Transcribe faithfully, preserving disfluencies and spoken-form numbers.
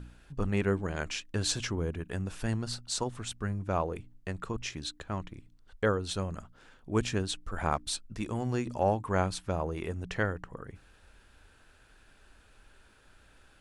Bonita Ranch is situated in the famous Sulphur Spring Valley in Cochise County, Arizona, which is perhaps the only all-grass valley in the territory.